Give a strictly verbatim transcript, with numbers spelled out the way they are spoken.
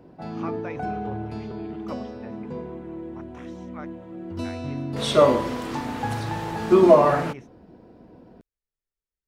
反対するぞっていう人もいるかもしれないですけど、私はないです。So, who are